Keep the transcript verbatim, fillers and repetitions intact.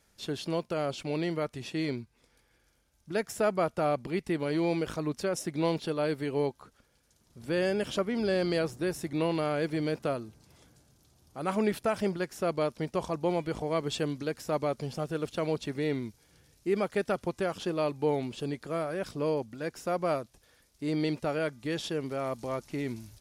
של שנות ה-שמונים וה-תשעים. בלק סבת הבריטים היו מחלוצי הסגנון של האבי רוק, ונחשבים למייסדי סגנון האבי מטל. אנחנו נפתח עם בלק סבת מתוך אלבום הבכורה בשם בלק סבת משנת אלף תשע מאות שבעים, עם הקטע הפותח של האלבום שנקרא, איך לא, בלק סבת, עם ממטרי הגשם והברקים.